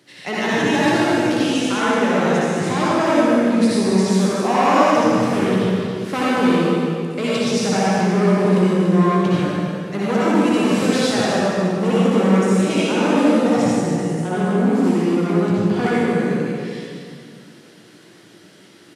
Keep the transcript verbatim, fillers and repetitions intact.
And I think that's one of the keys I realized is how do I use tools for all the different funding agencies that I can work with in the long term? And what would be the first step of making them and say, hey, I want to invest in this, I want to move with you, I want to partner with you.